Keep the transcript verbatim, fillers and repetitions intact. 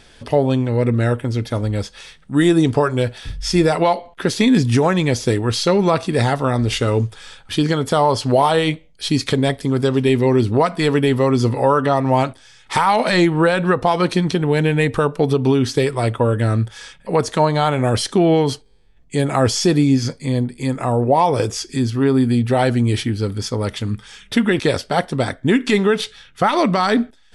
polling, what Americans are telling us. Really important to see that. Well, Christine is joining us today. We're so lucky to have her on the show. She's going to tell us why she's connecting with everyday voters, what the everyday voters of Oregon want, how a red Republican can win in a purple to blue state like Oregon, what's going on in our schools, in our cities, and in our wallets is really the driving issues of this election. Two great guests back to back. Newt Gingrich, followed by